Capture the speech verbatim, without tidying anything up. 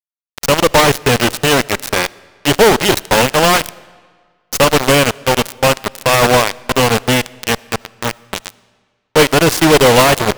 Some of the bystanders hearing it said, "Behold, he is calling Elijah." Someone ran and told his wife to fire wine, put on her knees, and gave him a drink. "Wait, let us see whether Elijah will